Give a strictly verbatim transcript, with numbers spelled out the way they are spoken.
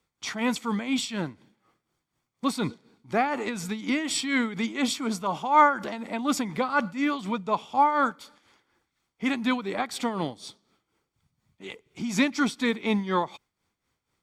Transformation. Listen, that is the issue. The issue is the heart. And, and listen, God deals with the heart. He didn't deal with the externals. He's interested in your heart.